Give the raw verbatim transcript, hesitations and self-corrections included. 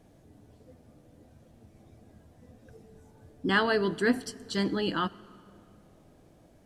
Now I will drift gently off.